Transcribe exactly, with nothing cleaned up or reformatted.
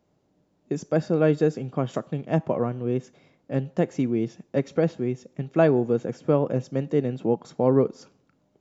it specialises in constructing airport runways and taxiways expressways and flyovers as well as maintenance works for roads